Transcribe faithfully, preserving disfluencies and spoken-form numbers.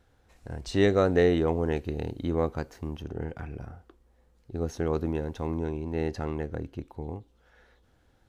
지혜가 내 영혼에게 이와 같은 줄을 알라. 이것을 얻으면 정령이 내 장래가 있겠고